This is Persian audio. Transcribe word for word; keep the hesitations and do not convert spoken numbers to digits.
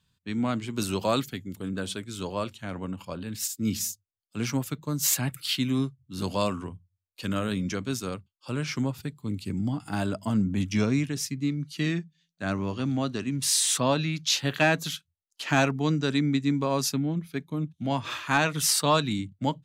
ما همیشه به زغال فکر میکنیم، در صورتی که زغال کربن خالص نیست. حالا شما فکر کن صد کیلو زغال رو کنار اینجا بذار. حالا شما فکر کن که ما الان به جایی رسیدیم که در واقع ما داریم سالی چقدر کربن داریم میدیم به آسمون. فکر کن ما هر سالی ما